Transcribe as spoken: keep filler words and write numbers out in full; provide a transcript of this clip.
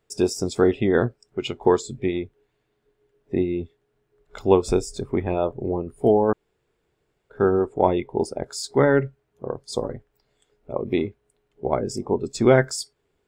distance right here, which of course would be the closest if we have one, four, curve y equals x squared, or sorry, that would be y is equal to two x.